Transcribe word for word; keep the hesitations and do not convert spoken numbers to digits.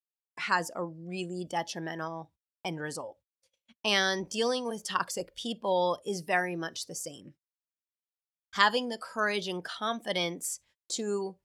has a really detrimental end result. And dealing with toxic people is very much the same. Having the courage and confidence to